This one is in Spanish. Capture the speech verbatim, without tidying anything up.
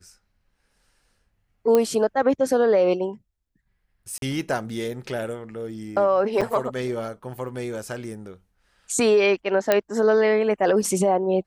Uy, si no te has visto Solo Leveling, Sí, también, claro, lo y obvio. conforme iba, conforme iba saliendo. Sí, el que no se ha visto Solo Leveling está Luis y se dañe.